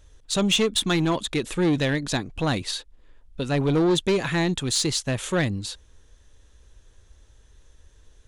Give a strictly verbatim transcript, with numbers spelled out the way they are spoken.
Some ships may not get through their exact place, but they will always be at hand to assist their friends.